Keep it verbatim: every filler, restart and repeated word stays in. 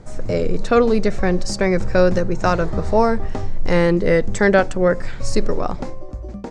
A totally different string of code that we thought of before, and it turned out to work super well.